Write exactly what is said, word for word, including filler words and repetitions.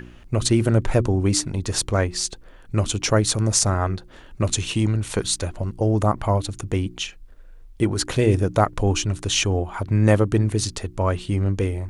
Not even a pebble recently displaced, not a trace on the sand, not a human footstep on all that part of the beach. It was clear that that portion of the shore had never been visited by a human being.